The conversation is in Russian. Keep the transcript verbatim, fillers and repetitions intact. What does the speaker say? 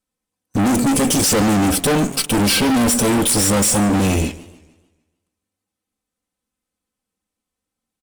Нет никаких сомнений в том, что решение остается за ассамблеей.